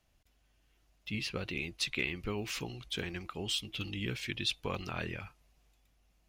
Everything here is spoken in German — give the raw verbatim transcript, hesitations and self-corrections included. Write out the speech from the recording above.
Dies war die einzige Einberufung zu einem großen Turnier für die Sbornaja.